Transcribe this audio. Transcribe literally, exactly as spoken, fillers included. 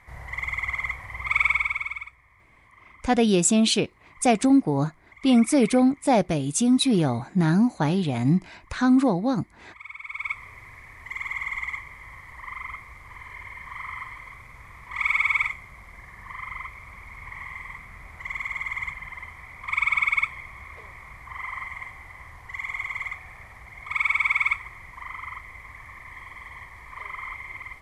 他的野心是在中国，并最终在北京具有南怀仁、汤若望、